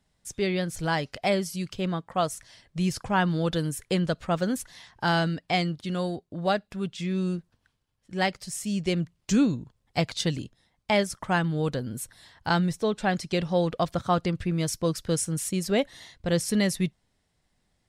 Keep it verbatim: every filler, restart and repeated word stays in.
experience like as you came across these crime wardens in the province? Um, and, you know, what would you like to see them do actually as crime wardens? Um, we're still trying to get hold of the Gauteng Premier spokesperson, Sizwe, but as soon as we